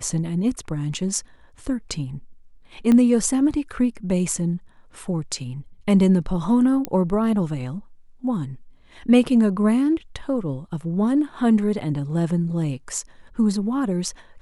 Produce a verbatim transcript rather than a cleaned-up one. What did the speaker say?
Basin and its branches, thirteen. In the Yosemite Creek Basin, fourteen. And in the Pohono or Bridal Veil, one, making a grand total of one hundred eleven lakes, whose waters